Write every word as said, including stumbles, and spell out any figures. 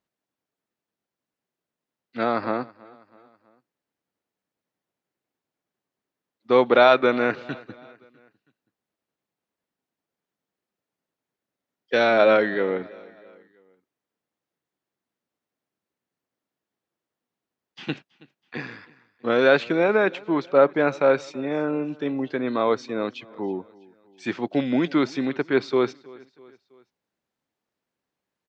Aham. Dobrada, né. Caraca, mano. Mas acho que não é, né, tipo, se parar pra pensar assim, eh, não tem muito animal assim não, tipo, se for com muito assim, muita pessoas